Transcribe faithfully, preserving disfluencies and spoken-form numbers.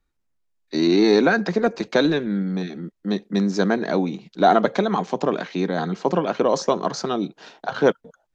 إيه لا، انت كده بتتكلم م- م- من زمان قوي. لا انا بتكلم على الفتره الاخيره، يعني الفتره الاخيره اصلا ارسنال اخر